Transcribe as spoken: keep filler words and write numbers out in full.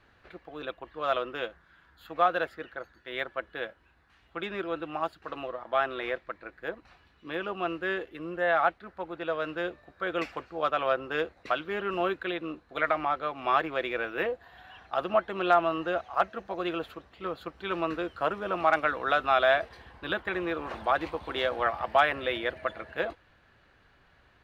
பகுதியில் கொட்டுவதால் வந்து சுகாதார சீர்கேடு ஏற்பட்டு குடிநீர் வந்து மாசுபடும் ஒரு அபாய நிலை ஏற்பட்டிருக்கு. மேலும் வந்து இந்த ஆற்றுப்பகுதியில் வந்து குப்பைகள் கொட்டுவதால் வந்து பல்வேறு நோய்களின் புகலிடமாக மாறி வருகிறது. அது மட்டும் இல்லாமல் வந்து ஆற்றுப்பகுதிகளை சுற்றிலும் சுற்றிலும் வந்து கருவேல மரங்கள் உள்ளதுனால நிலத்தடி நீர் பாதிக்கக்கூடிய ஒரு அபாய நிலை ஏற்பட்டிருக்கு.